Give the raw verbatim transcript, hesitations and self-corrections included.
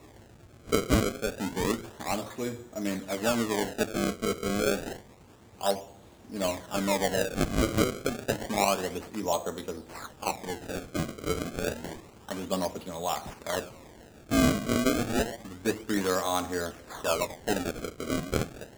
fit and big, honestly. I mean, as long as it'll fit in the I'll, you know, I know that it's small out of this e-locker because it's hospital fit. I just don't know if it's going to last. Right? This breather on here. Yeah,